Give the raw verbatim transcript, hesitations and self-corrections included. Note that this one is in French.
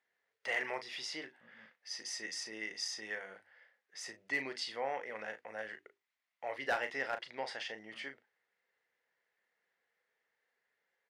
tellement difficile. Mmh. C'est, c'est, c'est, c'est, euh, c'est démotivant et on a, on a envie d'arrêter rapidement sa chaîne YouTube.